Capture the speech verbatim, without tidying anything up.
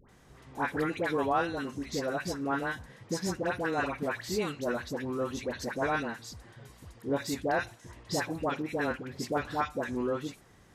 A Crònica Global, la notícia de la setmana, s'ha centrat en les reflexions de les tecnològiques catalanes. La ciutat s'ha convertit en el principal hub tecnològic